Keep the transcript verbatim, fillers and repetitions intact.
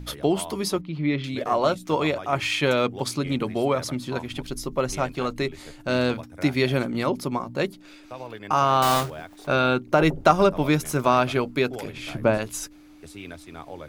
spoustu vysokých věží, ale to je až poslední dobou, já si myslím, že tak ještě před sto padesáti lety ty věže neměl, co má teď. A tady tahle pověst se váže opět ke Švédsku.